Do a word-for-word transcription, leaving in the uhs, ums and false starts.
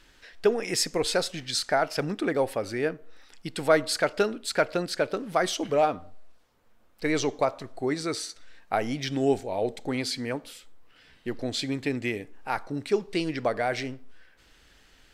Então esse processo de descarte é muito legal fazer, e tu vai descartando, descartando, descartando, vai sobrar três ou quatro coisas, aí de novo, autoconhecimento, eu consigo entender, ah, com o que eu tenho de bagagem,